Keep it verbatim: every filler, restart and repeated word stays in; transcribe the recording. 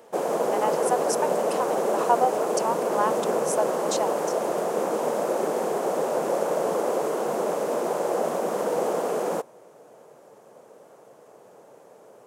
and at his unexpected coming the hubbub of talk and laughter was suddenly checked.